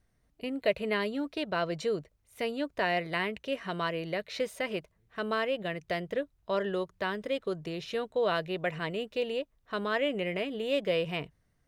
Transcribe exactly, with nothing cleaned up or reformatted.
इन कठिनाइयों के बावजूद, संयुक्त आयरलैंड के हमारे लक्ष्य सहित हमारे गणतंत्र और लोकतांत्रिक उद्देश्यों को आगे बढ़ाने के लिए हमारे निर्णय लिए गए हैं।